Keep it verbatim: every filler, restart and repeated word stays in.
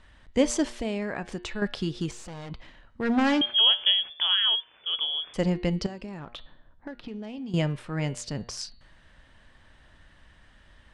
This affair of the turkey, he said, reminds me that have been dug out. Herculaneum, for instance.